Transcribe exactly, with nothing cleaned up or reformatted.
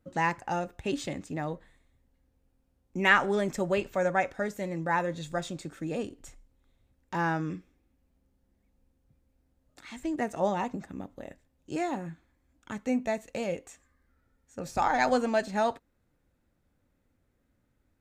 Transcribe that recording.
lack of patience, you know, not willing to wait for the right person and rather just rushing to create. Um, I think that's all I can come up with. Yeah, I think that's it. So sorry, I wasn't much help.